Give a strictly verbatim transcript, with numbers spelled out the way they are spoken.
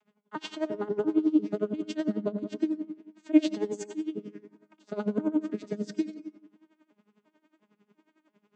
Frištenský.